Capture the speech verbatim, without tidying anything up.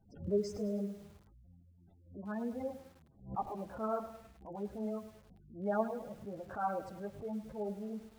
They stand behind you, up on the curb, away from you, yelling if there's a car that's drifting toward you.